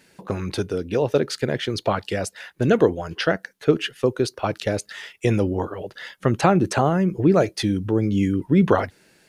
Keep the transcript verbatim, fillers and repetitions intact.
Welcome to the Gill Athletics Connections podcast, the number one track coach-focused podcast in the world. From time to time, we like to bring you rebroadcasts